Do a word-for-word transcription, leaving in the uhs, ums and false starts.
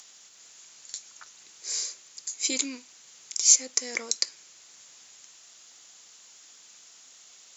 фильм десятая рота